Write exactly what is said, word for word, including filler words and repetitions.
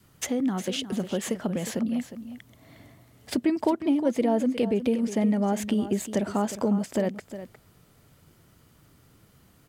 नवाज जफर से खबरें सुनिए। सुप्रीम कोर्ट ने वज़ीर आज़म के बेटे हुसैन नवाज की इस दरख्वास्त को मुस्तरद